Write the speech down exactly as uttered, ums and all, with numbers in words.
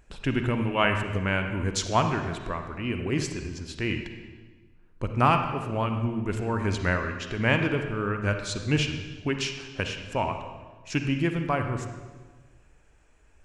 to become the wife of the man who had squandered his property and wasted his estate, but not of one who before his marriage demanded of her that submission which, as she thought, should be given by her